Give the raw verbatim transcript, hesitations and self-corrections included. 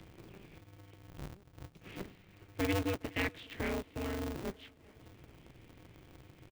We're going to go with the Dax Trail form, which